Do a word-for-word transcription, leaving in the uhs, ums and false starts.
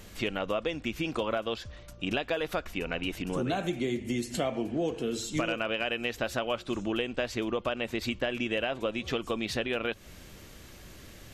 a veinticinco grados y la calefacción a diecinueve. Para navegar en estas aguas turbulentas, Europa necesita liderazgo, ha dicho el comisario